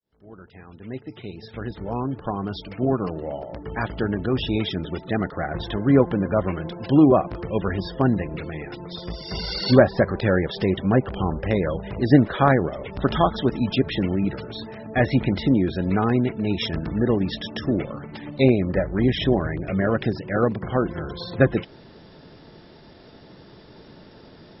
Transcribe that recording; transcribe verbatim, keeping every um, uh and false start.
Bordertown to make the case for his long-promised border wall after negotiations with Democrats to reopen the government blew up over his funding demands. U S Secretary of State Mike Pompeo is in Cairo for talks with Egyptian leaders as he continues a nine-nation Middle East tour aimed at reassuring America's Arab partners that the